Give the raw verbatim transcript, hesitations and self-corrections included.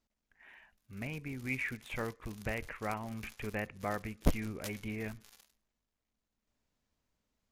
Maybe we should circle back round to that barbecue idea.